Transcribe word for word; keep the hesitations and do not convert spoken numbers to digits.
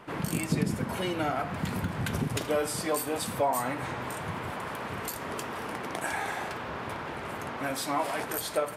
easiest to clean up. It does seal just fine. And it's not like this stuff